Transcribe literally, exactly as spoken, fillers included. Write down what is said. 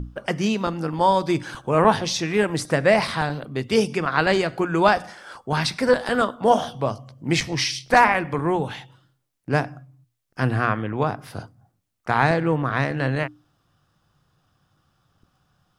قديمة من الماضي والروح الشريرة مستباحة بتهجم عليا كل وقت، وعشان كده أنا محبط مش مشتعل بالروح. لا، أنا هعمل وقفة. تعالوا معانا نعمل